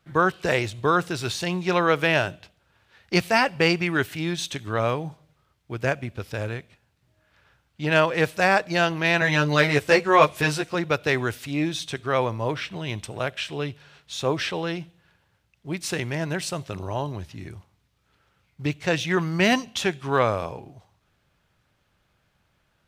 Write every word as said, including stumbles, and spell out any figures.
birthdays. Birth is a singular event. If that baby refused to grow, would that be pathetic? You know, if that young man or young lady, if they grow up physically, but they refuse to grow emotionally, intellectually, socially, we'd say, man, there's something wrong with you. Because you're meant to grow.